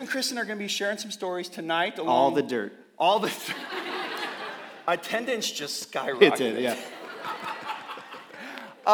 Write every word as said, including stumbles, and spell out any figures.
and Kristen are going to be sharing some stories tonight. Along all the dirt. All the th- attendance just skyrocketed. It did, yeah.